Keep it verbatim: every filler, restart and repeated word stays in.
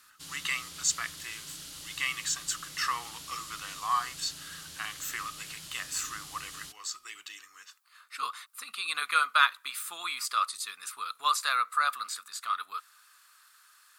regain perspective, regain a sense of control over their lives, and feel that they can get through whatever it was that they were dealing with. Sure. Thinking, you know, going back before you started doing this work, was there a prevalence of this kind of work?